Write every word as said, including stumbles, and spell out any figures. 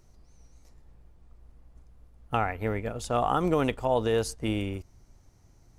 All right, here we go. So I'm going to call this the